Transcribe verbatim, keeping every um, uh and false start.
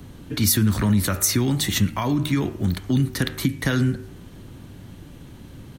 Die Synchronisation zwischen Audio und Untertiteln